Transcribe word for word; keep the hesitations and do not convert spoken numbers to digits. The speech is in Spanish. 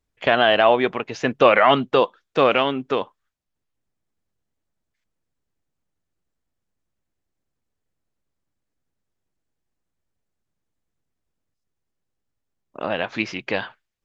Canadá era obvio porque está en Toronto, Toronto. Ah, era física.